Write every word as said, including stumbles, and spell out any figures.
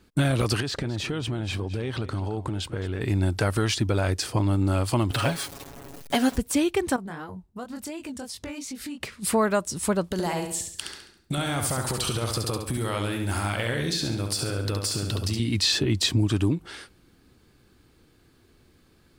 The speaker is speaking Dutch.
Nou ja, dat risk en insurance manager wel degelijk een rol kunnen spelen in het diversity beleid van een, uh, van een bedrijf. En wat betekent dat nou? Wat betekent dat specifiek voor dat, voor dat beleid? Nou ja, vaak wordt gedacht dat dat puur alleen H R is en dat, uh, dat, uh, dat die iets, iets moeten doen.